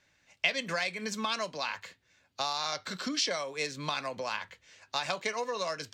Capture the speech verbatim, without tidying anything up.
Ebon Dragon is mono black. Uh, Kakusho is mono black. Uh, Hellcat Overlord is